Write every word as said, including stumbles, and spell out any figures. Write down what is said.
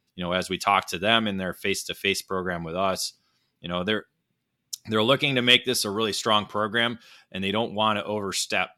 you know, as we talk to them in their face-to-face program with us, you know, they're, they're looking to make this a really strong program, and they don't want to overstep